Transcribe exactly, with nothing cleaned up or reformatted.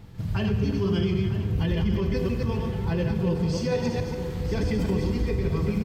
a los equipos de venir, al equipo técnico, al equipo oficial, se hace posible que la familia